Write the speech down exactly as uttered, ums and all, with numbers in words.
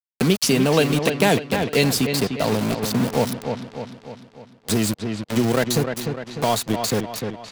Miksi en ole niitä käyttänyt? En siksi, että olen niitä sinne on. Siis juurekset, kasvikset,